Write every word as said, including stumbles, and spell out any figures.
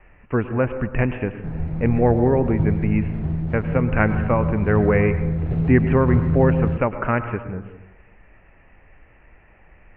for as less pretentious and more worldly than these have sometimes felt in their way the absorbing force of self-consciousness.